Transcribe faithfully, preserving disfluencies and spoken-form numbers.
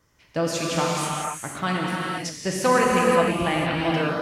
those three tracks are kind of the sort of things I'll be playing at Mother